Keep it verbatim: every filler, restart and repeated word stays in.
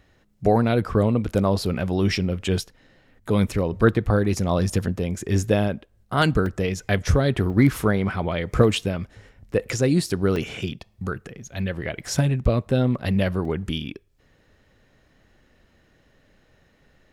born out of Corona, but then also an evolution of just going through all the birthday parties and all these different things, is that on birthdays, I've tried to reframe how I approach them. That because I used to really hate birthdays. I never got excited about them. I never would be